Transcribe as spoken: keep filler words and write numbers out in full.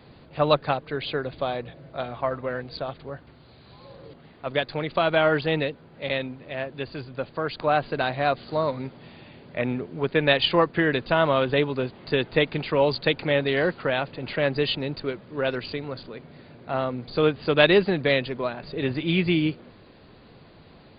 helicopter certified uh, hardware and software. I've got twenty-five hours in it, and uh, this is the first glass that I have flown. And within that short period of time, I was able to, to take controls, take command of the aircraft, and transition into it rather seamlessly. Um, so, so that is an advantage of glass. It is easy